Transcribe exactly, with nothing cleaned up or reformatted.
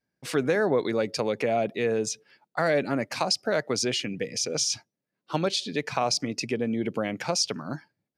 For there, what we like to look at is, all right, on a cost per acquisition basis, how much did it cost me to get a new to brand customer?